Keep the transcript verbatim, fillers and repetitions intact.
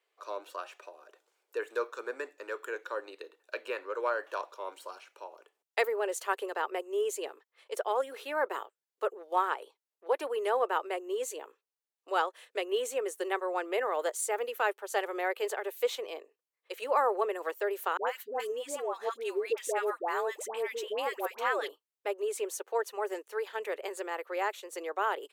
com slash pod. There's no commitment and no credit card needed. Again, rotowire dot com slash pod. Everyone is talking about magnesium. It's all you hear about. But why? What do we know about magnesium? Well, magnesium is the number one mineral that seventy-five percent of Americans are deficient in. If you are a woman over thirty-five, magnesium will help you rediscover balance, energy, and vitality. Magnesium supports more than three hundred enzymatic reactions in your body,